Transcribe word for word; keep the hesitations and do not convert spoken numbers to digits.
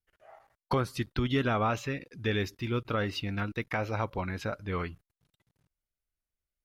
Constituye la base del estilo tradicional de casa japonesa de hoy.